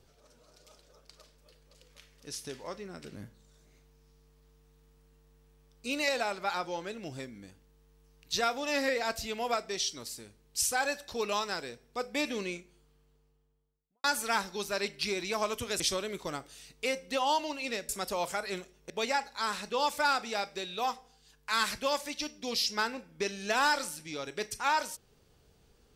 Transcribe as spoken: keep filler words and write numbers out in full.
استبعادی نداره. این علل و عوامل مهمه. جوون هیئتی ما باید بشناسه، سرت کلا نره، باید بدونی از رهگذر گریه، حالا تو قصه اشاره میکنم، ادعامون اینه قسمت آخر باید اهداف ابی عبدالله، اهدافی که دشمن به لرز بیاره، به طرز